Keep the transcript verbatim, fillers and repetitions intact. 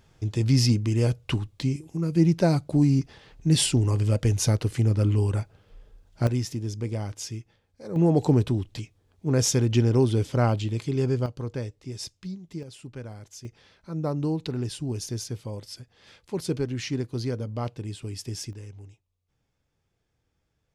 visibile a tutti una verità a cui nessuno aveva pensato fino ad allora. Aristide Sbegazzi era un uomo come tutti, un essere generoso e fragile che li aveva protetti e spinti a superarsi, andando oltre le sue stesse forze, forse per riuscire così ad abbattere i suoi stessi demoni.